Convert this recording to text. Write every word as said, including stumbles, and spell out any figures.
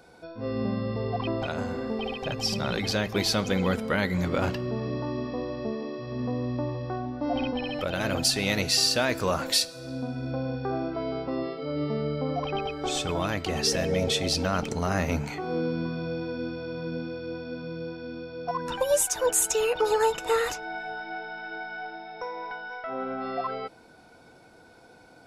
Uh, that's not exactly something worth bragging about. But I don't see any Psyche-Locks. So I guess that means she's not lying. Please don't stare at me like that.